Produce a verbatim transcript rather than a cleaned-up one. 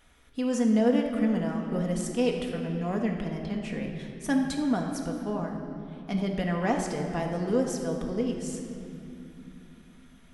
He was a noted criminal who had escaped from a northern penitentiary some two months before and had been arrested by the Louisville police.